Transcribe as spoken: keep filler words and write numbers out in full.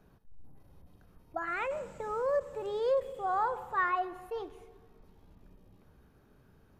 one, two, three, four, five, six.